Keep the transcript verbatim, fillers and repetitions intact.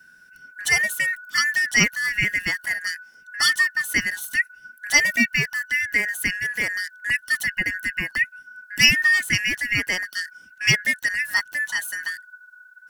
జనసింగ్ Hindu జైతావేద వ్యాకరಣ BJP ಸೇರಿಸಿತು ಜನತೆ ಪೇಟೆ ದೇನ ಸಂಗತಿಯನ್ನ లెక్క చెక్కడంతో పాటు దేంతో సమాజ వేదనకు మెద్దతును వ్యక్తం చేసింది.